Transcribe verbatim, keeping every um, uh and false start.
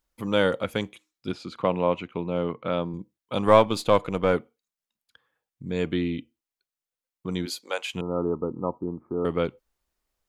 from there, I think this is chronological now. Um, and Rob was talking about maybe when he was mentioning earlier about not being sure about